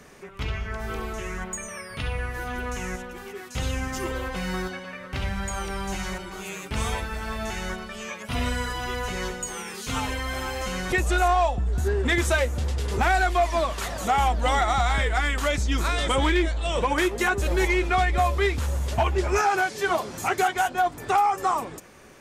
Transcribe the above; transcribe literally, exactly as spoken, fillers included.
Get to the hole. Nigga say, line them up up. Nah, bro, I, I, I ain't racing you. But when he, but when he catch a nigga, he know he gonna beat. Oh, nigga, line that shit up. I got goddamn thousand dollars.